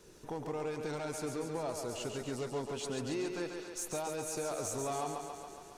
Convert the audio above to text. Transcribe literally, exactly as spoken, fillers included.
Закон про реінтеграцію Донбасу. Якщо такий закон почне діяти, станеться злам